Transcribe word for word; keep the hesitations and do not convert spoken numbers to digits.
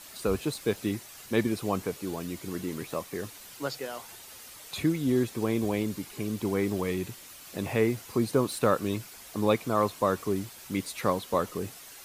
So it's just fifty. Maybe this one fifty-one. You can redeem yourself here. Let's go. Two years Dwayne Wayne became Dwayne Wade. And hey, please don't start me. I'm like Gnarls Barkley meets Charles Barkley.